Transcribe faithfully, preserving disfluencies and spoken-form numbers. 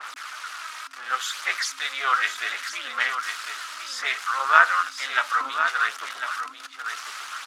Los exteriores del filme se rodaron en la provincia de Tucumán.